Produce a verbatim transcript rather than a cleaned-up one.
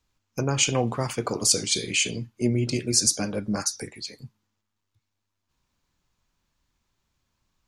The National Graphical Association immediately suspended mass picketing.